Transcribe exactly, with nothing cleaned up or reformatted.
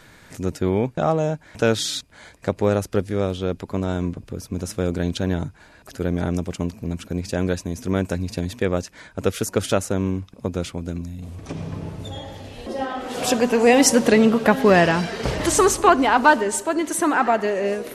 do tyłu, ale też capoeira sprawiła, że pokonałem powiedzmy te swoje ograniczenia, które miałem na początku. Na przykład nie chciałem grać na instrumentach, nie chciałem śpiewać, a to wszystko z czasem odeszło ode mnie. Przygotowujemy się do treningu capoeira. To są spodnie, abady. Spodnie to są abady.